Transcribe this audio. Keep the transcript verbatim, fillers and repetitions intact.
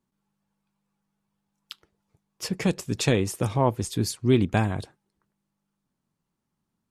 To cut to the chase, the harvest was really bad.